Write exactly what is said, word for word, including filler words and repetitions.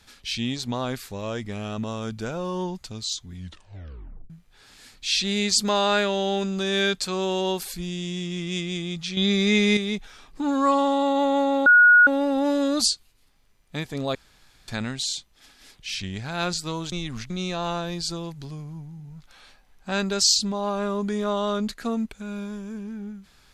She's my Phi Gamma Delta sweetheart. She's my own little Fiji Rose. Anything like tenors? She has those dreamy eyes of blue and a smile beyond compare.